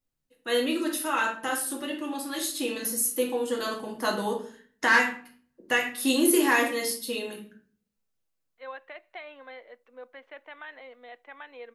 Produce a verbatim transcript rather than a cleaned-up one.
Mas, amigo, eu vou te falar, tá super em promoção na Steam. Não sei se tem como jogar no computador. Tá, tá quinze reais na Steam. Eu até tenho, mas é- meu P C é até, mane- é até maneiro.